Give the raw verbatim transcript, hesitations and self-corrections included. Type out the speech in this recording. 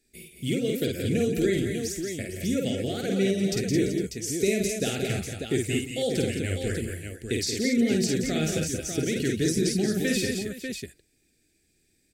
You look for the no-brainers, and if you have a lot of mailing to do, Stamps dot com is the ultimate no-brainer. It streamlines your processes to make your business more efficient.